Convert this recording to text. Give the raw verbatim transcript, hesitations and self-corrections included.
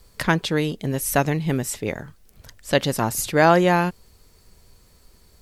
country in the Southern Hemisphere, such as Australia,